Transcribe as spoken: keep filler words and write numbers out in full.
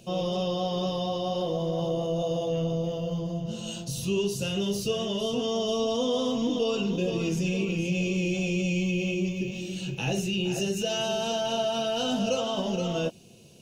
سوسن و سنبل بریزید عزیز زهرا